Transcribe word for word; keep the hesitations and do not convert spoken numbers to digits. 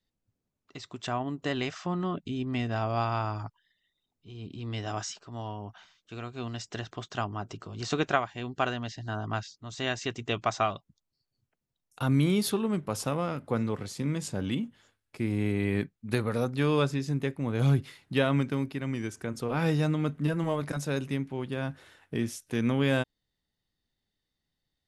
escuchaba un teléfono y me daba, y, y me daba así como, yo creo que un estrés postraumático. Y eso que trabajé un par de meses nada más. No sé si a ti te ha pasado. A mí solo me pasaba cuando recién me salí, que de verdad yo así sentía como de, ay, ya me tengo que ir a mi descanso, ay, ya no me, ya no me va a alcanzar el tiempo, ya, este, no voy a